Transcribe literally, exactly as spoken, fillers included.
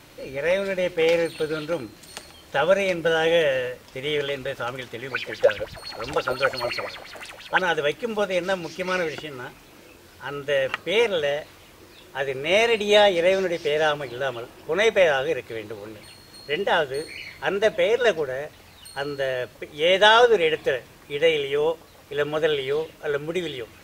இறைவனுடைய பெயர் இருப்பது ஒன்றும் தவறு என்பதாக தெரியவில்லை என்று சாமிகள் தெளிவுபடுத்திவிட்டார்கள். ரொம்ப சந்தோஷமான சொல்ல. ஆனால் அது வைக்கும்போது என்ன முக்கியமான விஷயம்னா, அந்த பேரில் அது நேரடியாக இறைவனுடைய பெயராமல் இல்லாமல் புனை பெயராக இருக்க வேண்டும் ஒன்று. ரெண்டாவது, அந்த பெயரில் கூட அந்த ஏதாவது ஒரு இடத்துல இடையிலையோ இல்லை முதல்லையோ அல்ல முடிவிலையோ